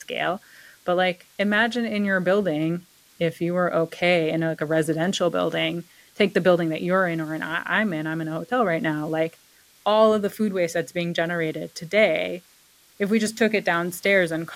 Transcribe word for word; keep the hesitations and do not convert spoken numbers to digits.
scale. But like, imagine in your building, if you were okay in a, like a residential building, take the building that you're in or in I, I'm in, I'm in a hotel right now, like all of the food waste that's being generated today, if we just took it downstairs and